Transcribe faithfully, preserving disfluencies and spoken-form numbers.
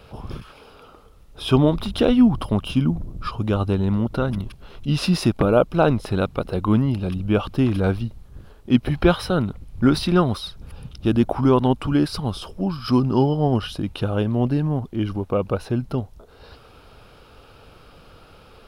Sur mon petit caillou, tranquillou, je regardais les montagnes. Ici, c'est pas la plagne, c'est la Patagonie, la liberté, la vie. Et puis personne, le silence. Il y a des couleurs dans tous les sens, rouge, jaune, orange, c'est carrément dément, et je vois pas passer le temps.